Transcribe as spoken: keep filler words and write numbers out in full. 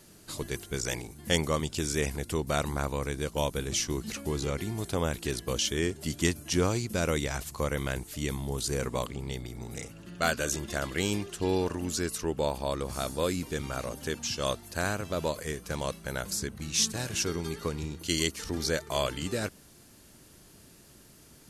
خودت بزنی. هنگامی که ذهن تو بر موارد قابل شکرگزاری متمرکز باشه، دیگه جایی برای افکار منفی مضر باقی نمیمونه. بعد از این تمرین تو روزت رو با حال و هوایی به مراتب شادتر و با اعتماد به نفس بیشتر شروع میکنی که یک روز عالی در